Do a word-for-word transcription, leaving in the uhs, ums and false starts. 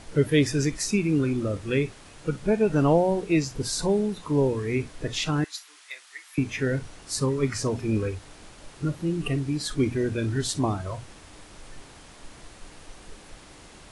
Her face is exceedingly lovely, but better than all is the soul's glory that shines through every feature so exultingly. Nothing can be sweeter than her smile.